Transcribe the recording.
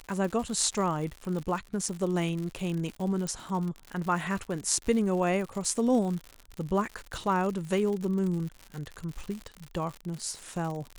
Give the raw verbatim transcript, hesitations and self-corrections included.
As I got astride, from the blackness of the lane came the ominous hum, and my hat went spinning away across the lawn. The black cloud veiled the moon, and complete darkness fell.